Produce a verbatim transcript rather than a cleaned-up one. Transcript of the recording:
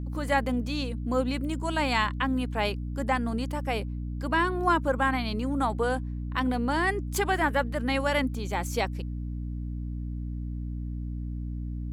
दुखु जादों दि मोब्लिबनि गलाया आंनिफ्राय गोदान न'नि थाखाय गोबां मुवाफोर बायनायनि उनावबो आंनो मोनसेबो दाजाबदेरनाय वारेन्टि जासियाखै।